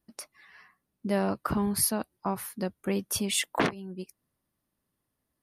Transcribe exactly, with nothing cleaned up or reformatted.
the consort of the British Queen Victoria.